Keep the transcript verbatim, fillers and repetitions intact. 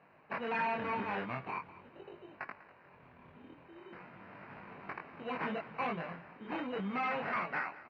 Selamat. What an honor. You in my house.